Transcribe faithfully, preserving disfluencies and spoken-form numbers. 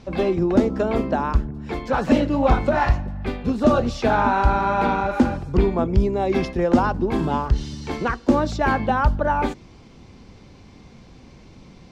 Veio encantar, trazendo a fé dos orixás. Bruma, mina e estrela do mar, na concha da praça.